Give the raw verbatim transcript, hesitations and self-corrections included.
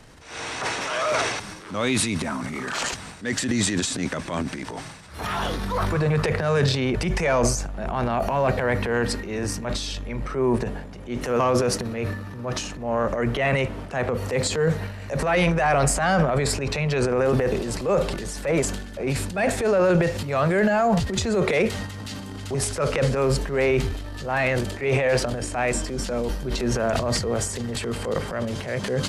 Noisy down here. Makes it easy to sneak up on people. With the new technology, details on our, all our characters is much improved. It allows us to make much more organic type of texture. Applying that on Sam obviously changes a little bit his look, his face. He might feel a little bit younger now, which is okay. We still kept those gray lines, gray hairs on the sides too, so which is uh, also a signature for, for our main character.